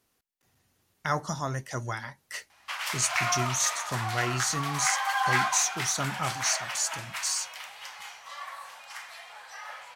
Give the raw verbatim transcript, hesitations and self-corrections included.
Alcoholic Arrack is produced from raisins, oats or some other substance.